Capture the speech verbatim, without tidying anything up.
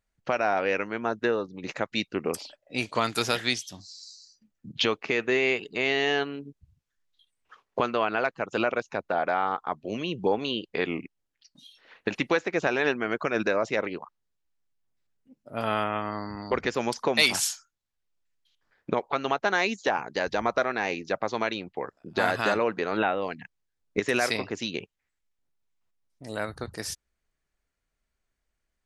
para verme más de dos mil capítulos. ¿Y cuántos has visto? Yo quedé en cuando van a la cárcel a rescatar a, a Bumi, Bomi, el, el tipo este que sale en el meme con el dedo hacia arriba, Ah, porque somos Ace. compas. No, cuando matan a Ace, ya, ya, ya mataron a Ace, ya pasó Marineford, ya, ya lo Ajá, volvieron la dona. Es el arco sí, que sigue. el arco que